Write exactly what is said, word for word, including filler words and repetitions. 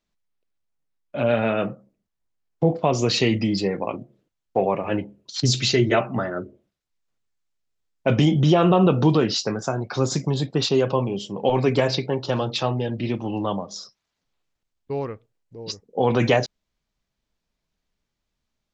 Ee, Çok fazla şey D J var bu ara. Hani hiçbir şey yapmayan. Ya bir, bir yandan da bu da işte mesela hani klasik müzikte şey yapamıyorsun. Orada gerçekten keman çalmayan biri bulunamaz. Doğru. Doğru. İşte orada